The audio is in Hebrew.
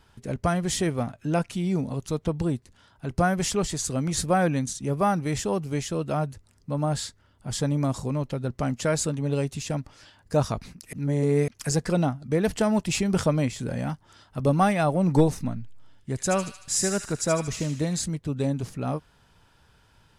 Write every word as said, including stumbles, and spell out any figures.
אלפיים ושבע, Lucky You, ארצות הברית. אלפיים ושלוש עשרה, Miss Violence, יוון, ויש עוד ויש עוד עד ממש השנים האחרונות, עד אלפיים תשע עשרה, נדמה לי ראיתי שם ככה. אז הקרנה, ב-אלף תשע מאות תשעים וחמש זה היה, הבמאי אהרון גופמן יצר סרט קצר בשם Dance Me to the End of Love,